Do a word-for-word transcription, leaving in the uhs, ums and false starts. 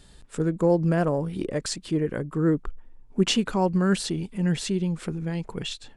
For the gold medal, he executed a group, which he called Mercy, interceding for the vanquished.